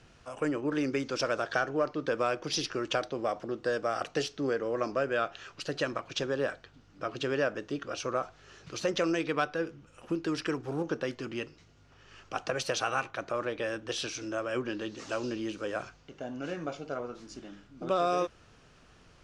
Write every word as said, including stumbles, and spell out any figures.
Joino, gurlin behitozak eta kargu hartute, ba, ikusizko txartu, ba, purute, ba, artestu ero, holan, bai, beha, usteetxean bakotxe bereak, bakotxe bereak betik, basora, usteetxean nahi bate, junte euskero burruk eta iturien, bat beste adarka eta horrek desezun da, ba, euren, launeri ez baia. Eta noren basotara botatzen ziren? Ba,